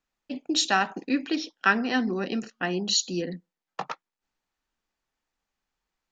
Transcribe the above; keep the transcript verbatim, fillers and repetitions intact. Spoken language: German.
In den Staaten üblich rang er nur im freien Stil.